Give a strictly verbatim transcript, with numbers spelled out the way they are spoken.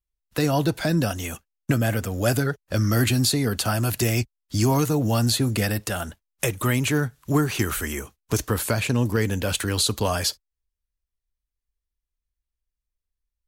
They all depend on you. No matter the weather, emergency, or time of day, you're the ones who get it done. At Grainger, we're here for you with professional-grade industrial supplies.